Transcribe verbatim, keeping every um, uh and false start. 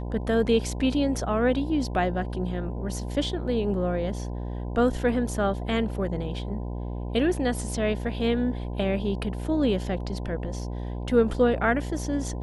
But though the expedients already used by Buckingham were sufficiently inglorious, both for himself and for the nation, it was necessary for him, ere he could fully effect his purpose, to employ artifices